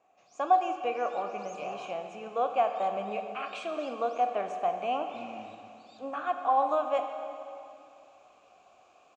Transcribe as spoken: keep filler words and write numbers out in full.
Some of these bigger organizations, you look at them and you actually look at their spending, mm. not all of it